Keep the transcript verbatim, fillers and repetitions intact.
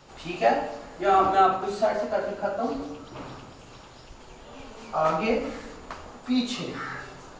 ठीक है, या मैं आपको इस साइड से कर दिखाता हूँ, आगे पीछे